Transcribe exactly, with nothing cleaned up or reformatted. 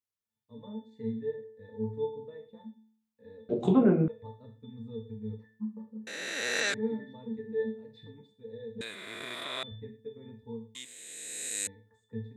Ama şeyde e, ortaokuldayken e, Okulun önünde. okulda patlattığımızı hatırlıyorum. Çünkü bir markete açılmıştı. Evet, evet. Markette böyle torpil e, kız kaçırıyor.